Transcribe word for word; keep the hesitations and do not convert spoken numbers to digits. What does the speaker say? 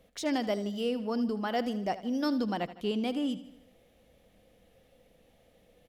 ಕ್ಷಣದಲ್ಲಿಯೇ ಒಂದು ಮರದಿಂದ ಇನ್ನೊಂದು ಮರಕ್ಕೆ ನೆಗೆಯಿತು.